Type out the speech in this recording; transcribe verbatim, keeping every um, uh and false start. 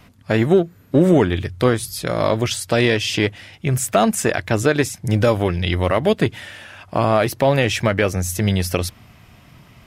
а его уволили. То есть вышестоящие инстанции оказались недовольны его работой. Исполняющим обязанности министра